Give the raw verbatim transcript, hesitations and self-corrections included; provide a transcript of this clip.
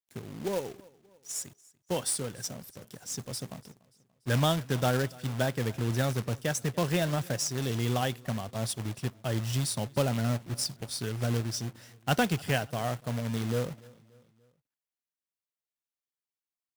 que wow, c'est pas ça l'essence du podcast. C'est pas ça pantoute. Le manque de direct feedback avec l'audience de podcast n'est pas réellement facile et les likes, commentaires sur les clips I G sont pas la meilleure outil pour se valoriser. En tant que créateur, comme on est là,